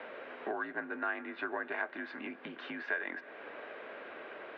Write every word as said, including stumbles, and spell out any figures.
or even the nineties, you're going to have to do some E Q settings.